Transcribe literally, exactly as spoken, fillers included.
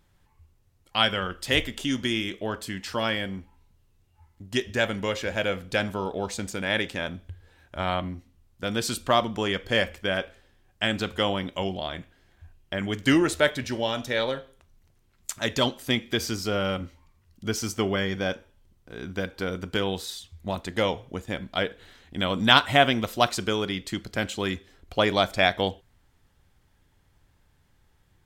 either take a Q B or to try and get Devin Bush ahead of Denver or Cincinnati can, um, then this is probably a pick that ends up going O-line. And with due respect to Jawaan Taylor, I don't think this is a this is the way that uh, that uh, the Bills want to go with him. I, you know, not having the flexibility to potentially play left tackle.